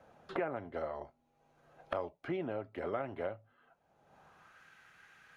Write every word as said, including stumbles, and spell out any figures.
Galangal, Alpina galanga,